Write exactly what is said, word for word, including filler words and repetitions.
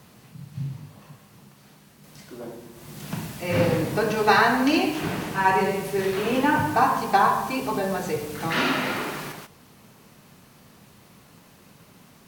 Eh, Don Giovanni, aria di Fiorellina, Batti Batti o Bel Masetto.